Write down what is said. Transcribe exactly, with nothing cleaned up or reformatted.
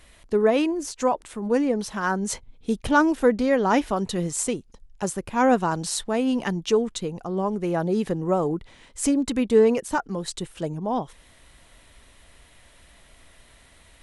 The reins dropped from William's hands. He clung for dear life onto his seat, as the caravan, swaying and jolting along the uneven road, seemed to be doing its utmost to fling him off.